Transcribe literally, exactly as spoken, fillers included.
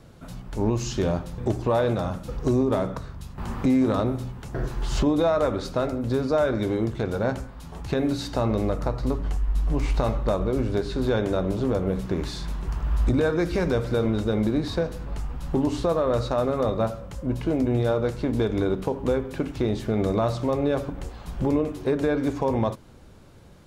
Rusya, Ukrayna, Irak, İran, Suudi Arabistan, Cezayir gibi ülkelere kendi standına katılıp bu standlarda ücretsiz yayınlarımızı vermekteyiz. İlerideki hedeflerimizden biri ise uluslararası arenada bütün dünyadaki verileri toplayıp Türkiye isminin lansmanını yapıp bunun e-dergi format